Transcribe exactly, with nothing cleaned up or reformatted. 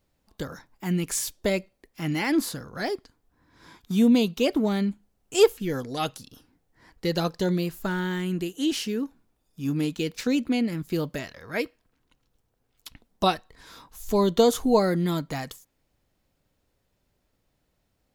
and expect an answer, right? You may get one if you're lucky. The doctor may find the issue, you may get treatment and feel better, right? But for those who are not that